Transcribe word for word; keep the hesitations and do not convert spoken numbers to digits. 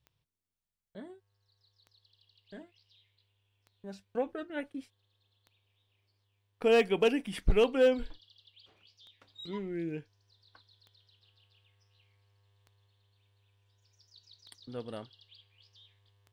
Hmm? Hmm? Masz problem jakiś? Kolego, masz jakiś problem? Dobra.